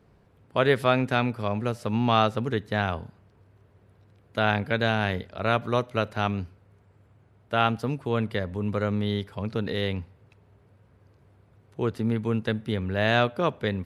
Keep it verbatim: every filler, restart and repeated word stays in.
พอได้ฟังธรรมของพระสัมมาสัมพุทธเจ้าต่างก็ได้รับรสพระธรรมตามสมควรแก่บุญบารมีของตนเองผู้ที่มีบุญเต็มเปี่ยมแล้วก็เป็น